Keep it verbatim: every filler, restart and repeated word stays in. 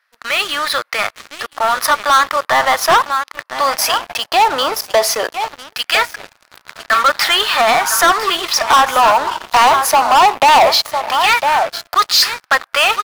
में यूज होते हैं। तो कौन सा प्लांट होता है वैसा? तुलसी, ठीक है, मीन्स बेसिल, ठीक है। नंबर थ्री है some leaves are long and some are dash, ठीक है, कुछ पत्ते